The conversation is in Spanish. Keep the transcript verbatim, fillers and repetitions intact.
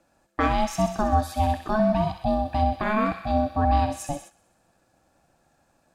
Parece como si el conde intentara imponerse.